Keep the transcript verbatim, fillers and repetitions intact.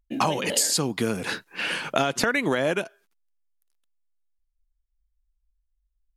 Oh, later. It's so good. Uh, Turning Red.